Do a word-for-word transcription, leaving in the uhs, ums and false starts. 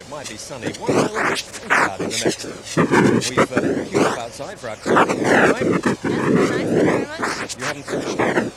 It might be sunny. What about cloud in the next? We've uh, queued up outside for our coffee. Right? Yes, very nice. Thank you very much. You haven't finished yet?